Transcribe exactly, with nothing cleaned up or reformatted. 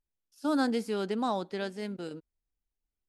そうなんですよ。で、まあ、お寺全部、